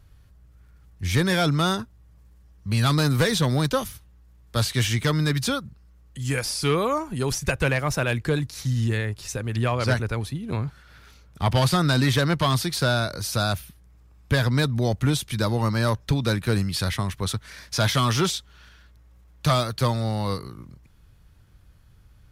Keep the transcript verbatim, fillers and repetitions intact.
généralement, mes lendemains de veille sont moins tough. Parce que j'ai comme une habitude. Il y a ça. Il y a aussi ta tolérance à l'alcool qui, euh, qui s'améliore exact. Avec le temps aussi. Là, hein. En passant, n'allez jamais penser que ça, ça permet de boire plus puis d'avoir un meilleur taux d'alcoolémie. Ça change pas ça. Ça change juste ta, ton... Euh,